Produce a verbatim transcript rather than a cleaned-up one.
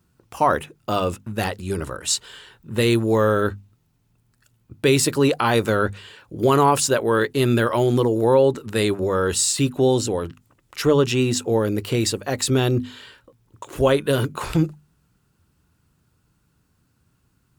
part of that universe. They were basically either one-offs that were in their own little world. They were sequels or trilogies, or in the case of X-Men, quite uh,